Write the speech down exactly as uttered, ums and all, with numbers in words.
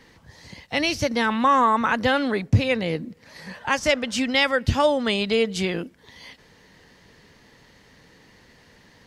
And he said, now, Mom, I done repented. I said, but you never told me, did you?